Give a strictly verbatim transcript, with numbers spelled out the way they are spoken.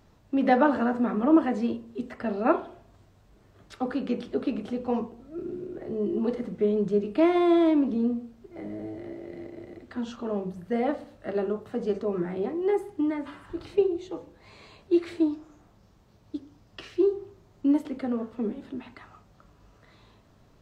مي دابا الغلط ما عمرو ما غادي يتكرر. اوكي قلت اوكي قلت لكم المتتبعين ديالي كاملين آه كنشكرهم بزاف على الوقفه ديالتهم معايا. الناس الناس يكفي، شوف يكفي يكفي الناس اللي كانوا واقفين معايا في المحكمه.